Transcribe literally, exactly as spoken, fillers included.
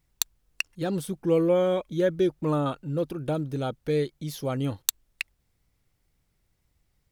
Yam suk lolo yabe kpla Notre Dame de la Paix i Soignion.